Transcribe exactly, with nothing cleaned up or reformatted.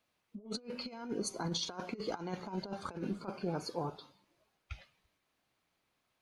Moselkern ist ein staatlich anerkannter Fremdenverkehrsort.